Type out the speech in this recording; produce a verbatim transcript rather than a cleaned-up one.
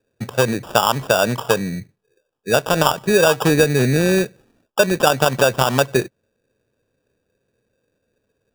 ผลิตสามแสนคนและขณะที่เราคุยกันอยู่นี้ก็มีการทำประชามติ